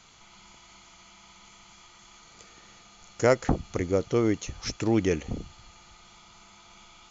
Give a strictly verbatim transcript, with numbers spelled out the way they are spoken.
как приготовить штрудель